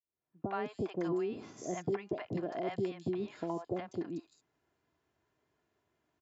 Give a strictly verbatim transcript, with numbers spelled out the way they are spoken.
buy takeaways and bring back to the Airbnb for them to eat